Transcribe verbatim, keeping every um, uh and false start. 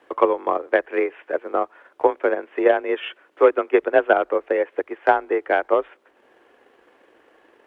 alkalommal vett részt ezen a konferencián, és tulajdonképpen ezáltal fejezte ki szándékát azt,